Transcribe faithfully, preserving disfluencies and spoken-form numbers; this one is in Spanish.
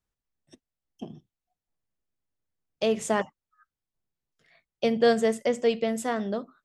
Exacto. Entonces estoy pensando